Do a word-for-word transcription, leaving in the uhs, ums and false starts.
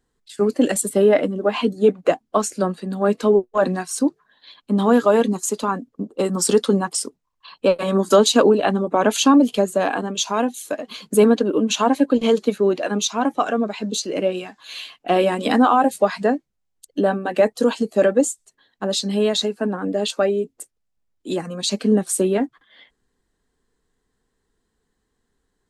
الشروط الأساسية إن الواحد يبدأ أصلا في إن هو يطور نفسه، إن هو يغير نفسيته عن نظرته لنفسه. يعني ما افضلش اقول انا ما بعرفش اعمل كذا، انا مش هعرف، زي ما انت بتقول مش هعرف اكل هيلثي فود، انا مش هعرف اقرا، ما بحبش القرايه. آه يعني انا اعرف واحده لما جت تروح للثيرابيست علشان هي شايفه ان عندها شويه يعني مشاكل نفسيه.